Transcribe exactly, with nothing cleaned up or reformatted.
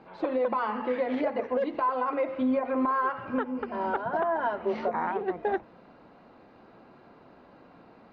sulle banche che mi ha depositato la mia firma. Ah, ho capito.